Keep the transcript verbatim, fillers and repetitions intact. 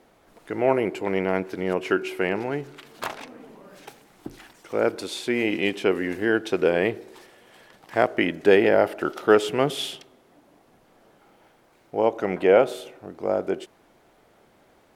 Good morning, twenty-ninth Annual Church family. Glad to see each of you here today. Happy day after Christmas. Welcome, guests. We're glad that